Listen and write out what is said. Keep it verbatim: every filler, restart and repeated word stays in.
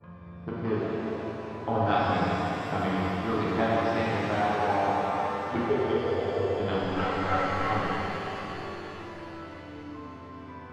The pit. Oh, not me. I mean, really, that's the same as that wall. You know,